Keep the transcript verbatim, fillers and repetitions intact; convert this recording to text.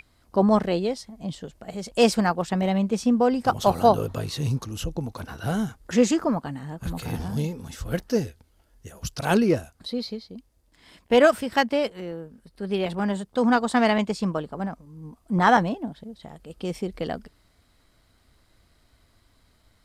como reyes en sus países. Es una cosa meramente simbólica. Estamos Ojo. hablando de países incluso como Canadá. Sí, sí, como Canadá. Como es que Canadá. es muy, muy fuerte. Y Australia. Sí, sí, sí. Pero fíjate, eh, tú dirías, bueno, esto es una cosa meramente simbólica. Bueno, nada menos, ¿eh? O sea, que hay que decir que, la,